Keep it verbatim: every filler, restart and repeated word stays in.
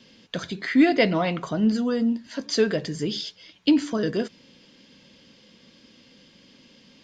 Doch die Kür der neuen Konsuln verzögerte sich infolge